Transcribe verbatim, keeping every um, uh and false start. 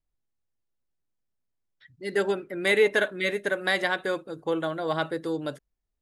नहीं देखो, मेरी तरफ मेरी तरफ मैं जहाँ पे खोल रहा हूँ ना, वहां पे तो मतलब